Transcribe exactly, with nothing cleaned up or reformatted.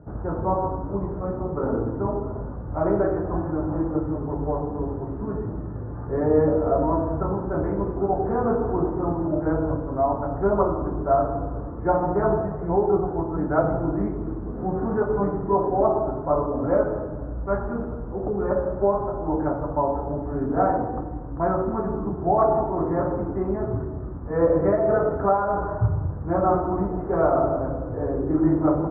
que as nossas punições são brandas. Então, além da questão financeira que nós temos proposto para o SUD, é, nós estamos também nos colocando à disposição do Congresso Nacional, da Câmara dos Deputados. Já fizemos isso em outras oportunidades, inclusive com sugestões de propostas para o Congresso, para que o Congresso possa colocar essa pauta com prioridade, mas, acima de tudo, vote um projeto que tenha é, regras claras, né, na política é, de legislação